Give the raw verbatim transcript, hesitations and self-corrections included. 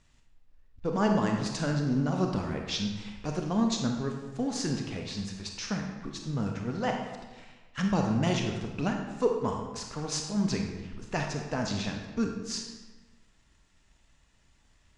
But my mind was turned in another direction by the large number of false indications of his track which the murderer left, and by the measure of the black footmarks corresponding with that of d'Adyjean's boots.